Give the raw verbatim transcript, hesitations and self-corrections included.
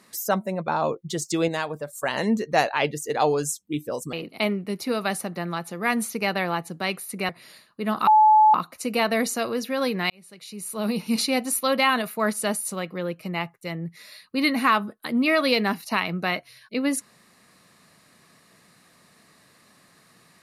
something about just doing that with a friend that I just, it always refills me. And the two of us have done lots of runs together, lots of bikes together. We don't walk together. So it was really nice. Like she's slowing, she had to slow down. It forced us to like really connect. And we didn't have nearly enough time, but it was